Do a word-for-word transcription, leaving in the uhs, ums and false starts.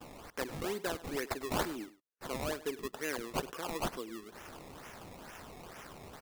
and flee back here to the sea, for I have been preparing for trials for you.